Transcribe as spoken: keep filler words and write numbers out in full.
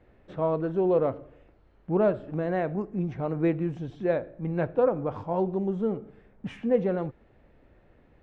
Sadəcə olaraq bura mənə bu imkanı verdiyiniz üçün sizə minnətdaram və xalqımızın üstünə gələn